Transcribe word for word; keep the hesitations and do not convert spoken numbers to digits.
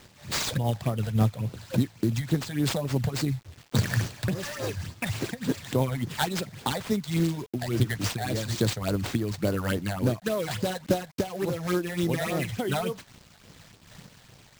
small part of the knuckle. You, would you consider yourself a pussy? Don't, I just, I think you would actually, yes. just so Adam feels better right now. No, no that that that would have hurt any man.